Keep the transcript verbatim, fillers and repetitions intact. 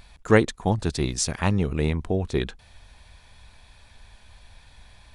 Great quantities are annually imported.